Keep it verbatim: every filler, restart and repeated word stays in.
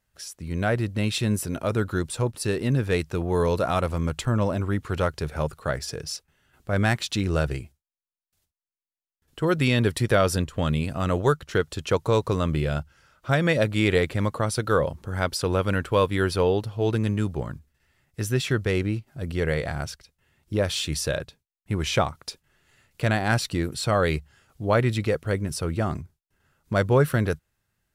The United Nations and other groups hope to innovate the world out of a maternal and reproductive health crisis. By Max G. Levy. Toward the end of two thousand twenty, on a work trip to Chocó, Colombia, Jaime Aguirre came across a girl, perhaps eleven or twelve years old, holding a newborn. "Is this your baby?" Aguirre asked. "Yes," she said. He was shocked. "Can I ask you, sorry, why did you get pregnant so young?" "My boyfriend at